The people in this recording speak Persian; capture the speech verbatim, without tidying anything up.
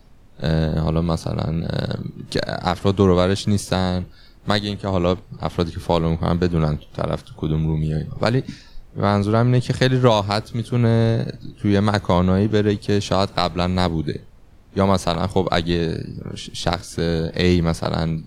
حالا مثلا که افراد دور و برش نیستن، مگه اینکه حالا افرادی که فالو میکنن بدونن تو طرف تو کدوم رو میای. ولی منظورم اینه که خیلی راحت میتونه توی مکانایی بره که شاید قبلا نبوده. یا مثلا خب اگه شخص A مثلا